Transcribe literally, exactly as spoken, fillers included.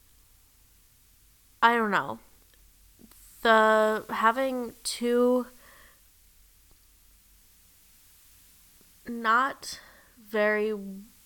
I don't know. The having two not very